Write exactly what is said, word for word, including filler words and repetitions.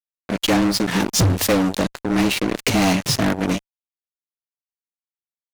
Jones and Hanson filmed a cremation of care ceremony.